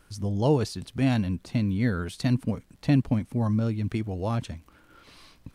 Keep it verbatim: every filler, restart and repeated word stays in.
It's the lowest it's been in ten years, ten point four million people watching.